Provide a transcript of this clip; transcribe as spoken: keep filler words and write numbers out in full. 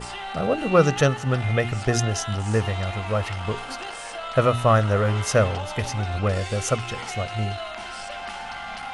I wonder whether gentlemen who make a business and a living out of writing books ever find their own selves getting in the way of their subjects like me.